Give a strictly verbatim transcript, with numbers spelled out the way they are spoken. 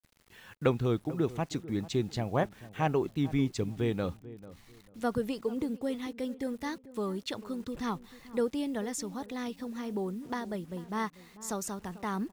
Đồng thời cũng được phát trực tuyến trên trang web hanoitv chấm vn. Và quý vị cũng đừng quên hai kênh tương tác với Trọng Khương Thu Thảo. Đầu tiên đó là số hotline không hai bốn ba bảy bảy ba sáu sáu tám tám